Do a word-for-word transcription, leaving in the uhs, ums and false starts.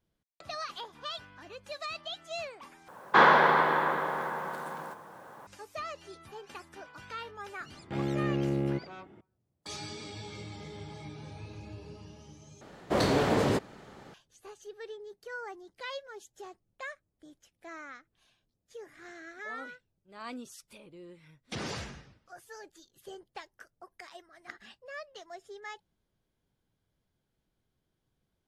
久しぶりに今日はにかいもしちゃったでちゅか。ちゅはー。何してる？お掃除、洗濯、お買い物、何でもしまっ